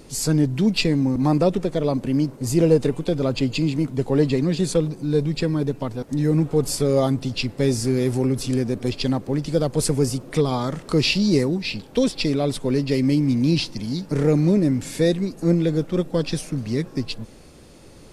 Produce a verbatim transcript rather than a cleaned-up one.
să ne ducem mandatul pe care l-am primit zilele trecute de la cei cinci mii de colegi ai noștri, să le ducem mai departe. Eu nu pot să anticipez evoluțiile de pe scena politică, dar pot să vă zic clar că și eu și toți ceilalți colegi ai mei miniștri rămânem fermi în legătură cu acest subiect. Deci